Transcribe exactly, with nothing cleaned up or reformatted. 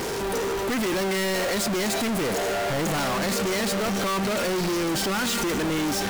Quý vị đang nghe ét bê ét tiếng Việt, hãy vào ét bê ét chấm com chấm a u slash Vietnamese